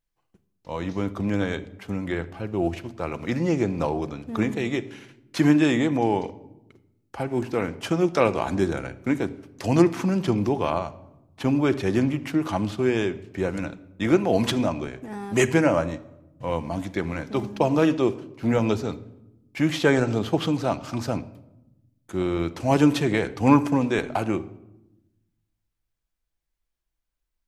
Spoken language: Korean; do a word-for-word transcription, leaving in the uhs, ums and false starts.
어, 이번 금년에 주는 게 팔백오십억 달러, 뭐 이런 얘기가 나오거든요. 음. 그러니까 이게, 지금 현재 이게 뭐, 팔백오십 달러는 천억 달러도 안 되잖아요. 그러니까 돈을 푸는 정도가 정부의 재정지출 감소에 비하면 이건 뭐 엄청난 거예요. 아. 몇 배나 많이, 어, 많기 때문에. 또, 또 한 가지 또 중요한 것은 주식시장이라는 건 속성상 항상 그 통화정책에 돈을 푸는데 아주